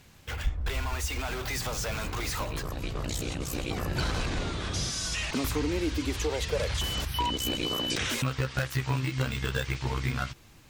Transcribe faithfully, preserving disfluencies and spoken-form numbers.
Приемаме сигнали от извънземен произход. Трансформирайте ги в човешка реч. Имате пет секунди да ни дадете координати.